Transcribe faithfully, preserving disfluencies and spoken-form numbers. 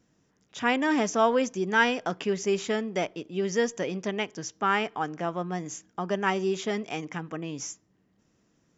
China has always denied accusation that it uses the Internet to spy on governments organisation and companies